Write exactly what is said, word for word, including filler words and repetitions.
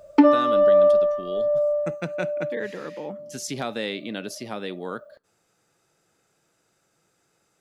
them and bring them to the pool. They're adorable. To see how they, you know, to see how they work.